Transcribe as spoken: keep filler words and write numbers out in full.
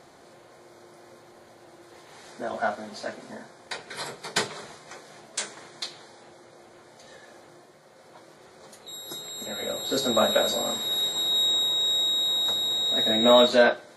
That'll happen in a second here. There we go. System bypass on. I can acknowledge that.